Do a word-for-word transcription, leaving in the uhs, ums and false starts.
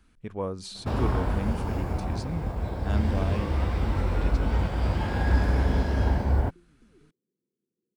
It was a good opening for egotism, and I